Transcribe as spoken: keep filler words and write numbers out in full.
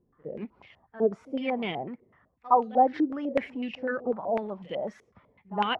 of C N N, allegedly the future of all of this, not